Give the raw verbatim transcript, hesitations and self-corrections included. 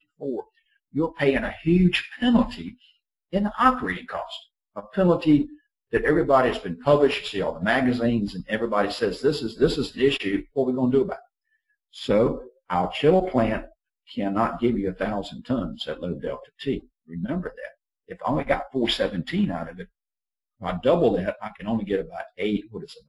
fifty-four, you're paying a huge penalty in the operating cost, a penalty that everybody's been published. You see all the magazines, and everybody says this is this is the issue. What are we going to do about it? So our chisel plant cannot give you a thousand tons at low delta T. Remember that. If I only got four seventeen out of it, if I double that, I can only get about eight. What is it?